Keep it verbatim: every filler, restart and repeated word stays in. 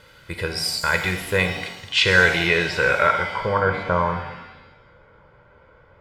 because I do think charity is a, a cornerstone